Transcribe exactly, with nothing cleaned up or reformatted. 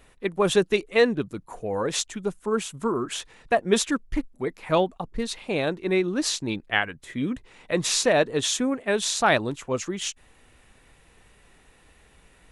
It was at the end of the chorus to the first verse that Mister Pickwick held up his hand in a listening attitude and said as soon as silence was restored,